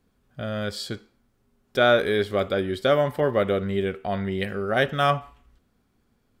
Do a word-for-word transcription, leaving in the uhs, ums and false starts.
Uh, so that is what I use that one for, but I don't need it on me right now.